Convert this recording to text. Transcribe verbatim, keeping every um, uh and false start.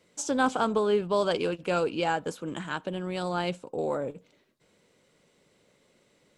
just enough unbelievable that you would go, yeah, this wouldn't happen in real life, or